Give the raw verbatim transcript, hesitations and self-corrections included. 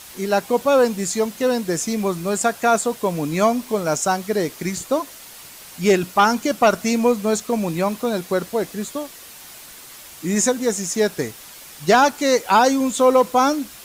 ¿Y la copa de bendición que bendecimos no es acaso comunión con la sangre de Cristo? ¿Y el pan que partimos no es comunión con el cuerpo de Cristo? Y dice el diecisiete, ya que hay un solo pan,